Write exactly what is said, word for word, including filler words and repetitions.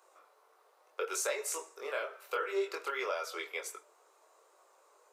But the Saints, you know, thirty-eight to three last week against the